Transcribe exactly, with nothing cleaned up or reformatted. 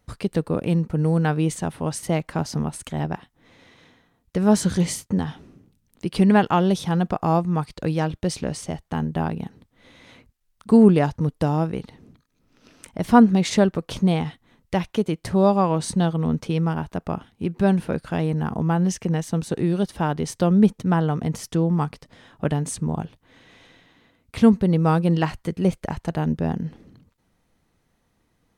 orket å gå inn på noen aviser for å se hva som var skrevet. Det var så rystende. Vi kunne vel alle kjenne på avmakt og hjelpeløshet den dagen. Goliat mot David. Jeg fant meg selv på kne, dekket i tårer og snørr noen timer etterpå, i bønn for Ukraina og menneskene som så urettferdig står midt mellom en stormakt og dens mål. Klumpen i magen lettet litt etter den bønnen.